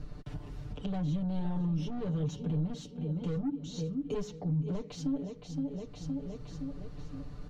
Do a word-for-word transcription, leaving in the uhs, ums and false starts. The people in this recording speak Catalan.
La genealogia dels primers temps és complexa.